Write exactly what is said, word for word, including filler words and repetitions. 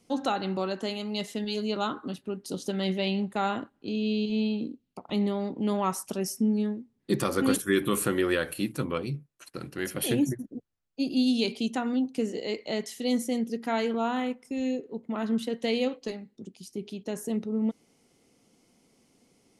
voltar, embora tenha a minha família lá, mas pronto, eles também vêm cá e, pá, e não, não há stress nenhum. E estás a construir a tua família aqui também, portanto também faz Sim, sentido. sim. E, e aqui está muito, quer dizer, a, a diferença entre cá e lá é que o que mais me chateia é o tempo, porque isto aqui está sempre uma